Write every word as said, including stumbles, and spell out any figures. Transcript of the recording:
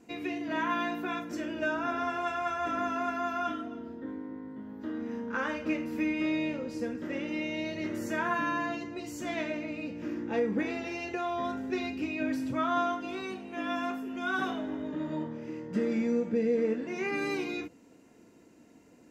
Living life after love, I can feel something inside me say, I really don't think you're strong enough, no. Do you believe?